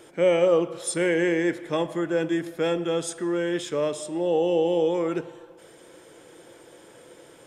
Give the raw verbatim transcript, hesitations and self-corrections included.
Help, save, comfort, and defend us, gracious Lord.